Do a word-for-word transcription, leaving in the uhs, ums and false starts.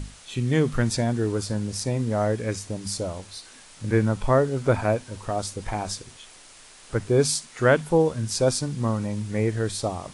She knew Prince Andrew was in the same yard as themselves, and in a part of the hut across the passage. But this dreadful incessant moaning made her sob.